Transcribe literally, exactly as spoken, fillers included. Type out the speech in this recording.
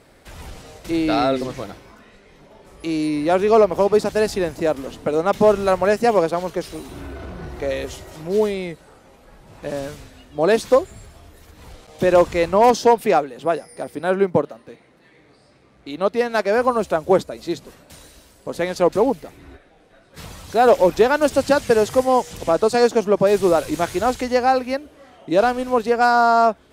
Y, tal como suena. Y ya os digo, lo mejor que podéis hacer es silenciarlos. Perdona por las molestias, porque sabemos que es, que es muy eh, molesto, pero que no son fiables, vaya, que al final es lo importante. Y no tienen nada que ver con nuestra encuesta, insisto, por si alguien se lo pregunta. Claro, os llega nuestro chat, pero es como, para todos aquellos que os lo podéis dudar, imaginaos que llega alguien y ahora mismo os llega